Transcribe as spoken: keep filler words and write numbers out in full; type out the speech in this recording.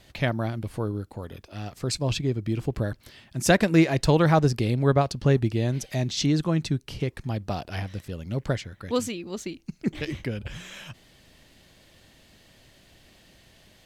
camera and before we recorded. Uh, first of all, she gave a beautiful prayer. And secondly, I told her how this game we're about to play begins, and she is going to kick my butt. I have the feeling. No pressure, Gretchen. We'll see. We'll see. Okay, good.